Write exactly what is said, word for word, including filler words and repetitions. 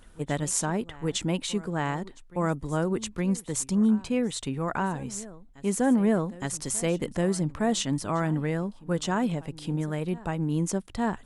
that a sight which makes you glad, or a blow which brings the stinging tears to your eyes, is unreal as to say that those impressions are unreal which I have accumulated by means of touch.